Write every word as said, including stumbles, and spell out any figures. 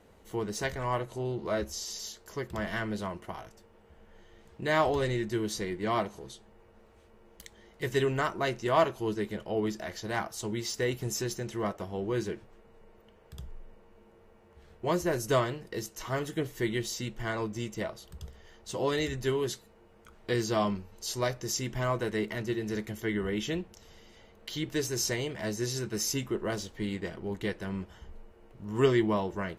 For the second article, let's click my Amazon product. Now all they need to do is save the articles. If they do not like the articles, they can always exit out. So we stay consistent throughout the whole wizard. Once that's done, it's time to configure cPanel details. So all they need to do is is um, select the cPanel that they entered into the configuration. Keep this the same, as this is the secret recipe that will get them really well ranked.